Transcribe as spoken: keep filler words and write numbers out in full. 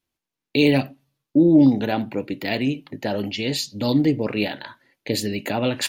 Era un gran propietari de tarongers d'Onda i Borriana, que es dedicava a l'exportació.